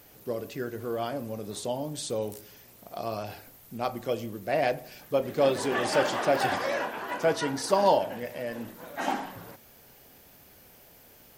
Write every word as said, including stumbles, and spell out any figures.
brought a tear to her eye on one of the songs. So uh, not because you were bad, but because it was such a touching, touching song. And